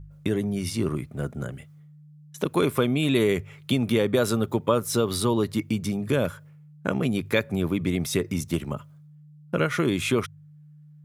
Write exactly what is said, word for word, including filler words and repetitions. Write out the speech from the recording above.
иронизирует над нами. С такой фамилией кинги обязаны купаться в золоте и деньгах, а мы никак не выберемся из дерьма. Хорошо еще,